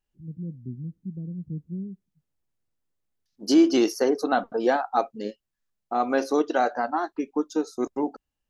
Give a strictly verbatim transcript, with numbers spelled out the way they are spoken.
मतलब बिजनेस के बारे में सोच रहे हो? जी जी, सही सुना भैया आपने। अ, मैं सोच रहा था ना कि कुछ शुरू